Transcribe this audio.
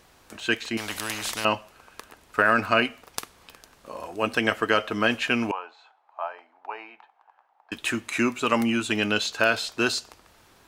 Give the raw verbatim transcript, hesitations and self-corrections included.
sixteen degrees now Fahrenheit. Uh, one thing I forgot to mention was I weighed the two cubes that I'm using in this test. This